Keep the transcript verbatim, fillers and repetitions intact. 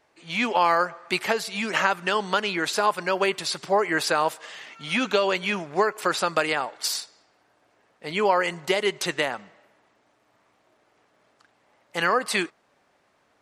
you are, because you have no money yourself and no way to support yourself, you go and you work for somebody else. And you are indebted to them. And in order to